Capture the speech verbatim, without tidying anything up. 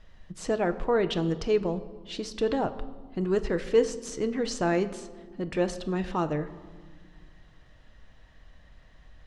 and set our porridge on the table, she stood up, and with her fists in her sides, addressed my father.